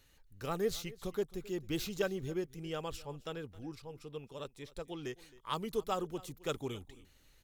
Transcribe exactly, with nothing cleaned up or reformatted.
গানের শিক্ষকের থেকে বেশি জানি ভেবে তিনি আমার সন্তানের ভুল সংশোধন করার চেষ্টা করলে আমি তো তার উপর চিৎকার করে উঠি।